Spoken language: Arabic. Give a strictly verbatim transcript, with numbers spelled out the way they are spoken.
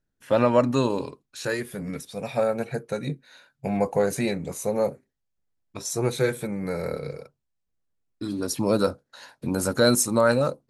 فانا برضو شايف ان بصراحة يعني الحتة دي هم كويسين، بس انا بس انا شايف ان اللي اسمه ايه ده، ان الذكاء الصناعي ده